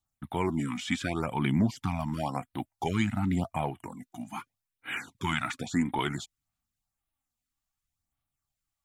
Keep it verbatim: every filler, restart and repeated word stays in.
Kolmion sisällä oli mustalla maalattu koiran ja auton kuva. Koirasta sinkoili